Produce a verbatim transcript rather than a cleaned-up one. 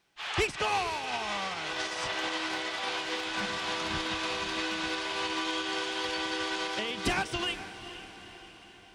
He scores! A dazzling